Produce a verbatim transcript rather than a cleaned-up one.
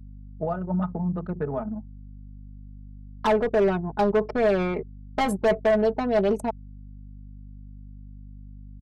o algo más con un toque peruano. Algo peruano, algo que pues depende también del sabor.